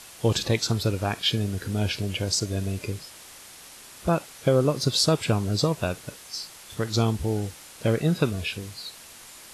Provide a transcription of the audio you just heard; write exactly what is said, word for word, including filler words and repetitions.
or to take some sort of action in the commercial interests of their makers. But there are lots of subgenres of adverts. For example, there are infomercials.